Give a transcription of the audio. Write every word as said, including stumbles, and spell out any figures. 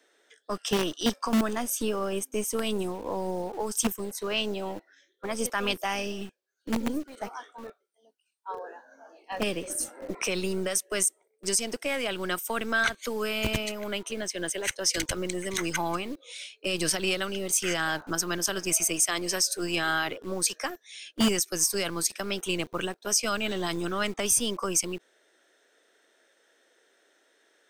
Ok, ¿y cómo nació este sueño? O, o si fue un sueño, ¿cómo nació esta meta de... Ujú, exacto. Eres. Qué lindas, pues yo siento que de alguna forma tuve una inclinación hacia la actuación también desde muy joven. Eh, yo salí de la universidad más o menos a los dieciséis años a estudiar música y después de estudiar música me incliné por la actuación y en el año noventa y cinco hice mi